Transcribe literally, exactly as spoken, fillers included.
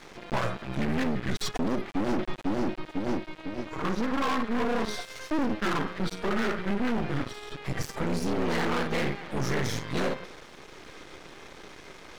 Вилбископ. Разыграем для вас супер пистолетный Вилбис. Эксклюзивная модель уже ждет.